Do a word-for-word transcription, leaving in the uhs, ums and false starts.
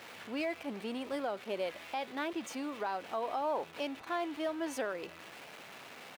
We are conveniently located at ninety-two Route zero zero in Pineville, Missouri.